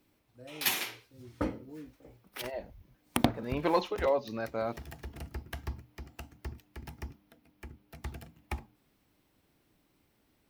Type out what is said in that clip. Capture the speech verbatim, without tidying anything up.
dez, seis, oito. É. Tá que nem Velozes e Furiosos, né? Tá.